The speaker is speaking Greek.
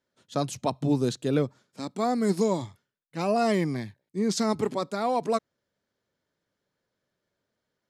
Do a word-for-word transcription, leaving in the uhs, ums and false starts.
σαν τους παππούδες και λέω θα πάμε εδώ, καλά είναι, είναι σαν να περπατάω απλά